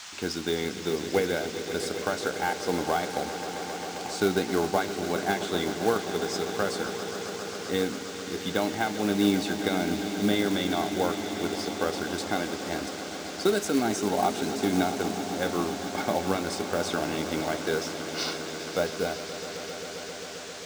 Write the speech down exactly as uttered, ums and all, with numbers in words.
because of the, the way that the suppressor acts on the rifle, so that your rifle would actually work with a suppressor. If, if you don't have one of these, your gun may or may not work with a suppressor, just kind of depends. So that's a nice little option too, not to ever run a suppressor on anything like this. But uh,